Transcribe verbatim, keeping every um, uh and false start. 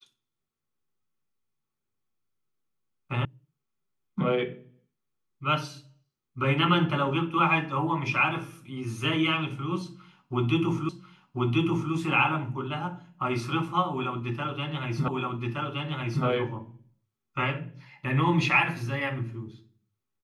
فاهم؟ أيوة. بس بينما انت لو جبت واحد هو مش عارف ازاي يعمل فلوس، واديته فلوس واديته فلوس العالم كلها هيصرفها، ولو اديتها له تاني هيصرفها، ولو اديتها له تاني هيصرفها. أيوة. فاهم؟ لان هو مش عارف ازاي يعمل فلوس.